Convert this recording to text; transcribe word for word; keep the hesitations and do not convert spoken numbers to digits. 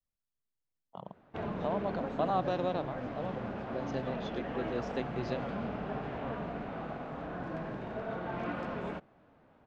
Tamam. Tamam bakalım. Bana haber ver ama. Tamam mı? Ben seni sürekli destekleyeceğim.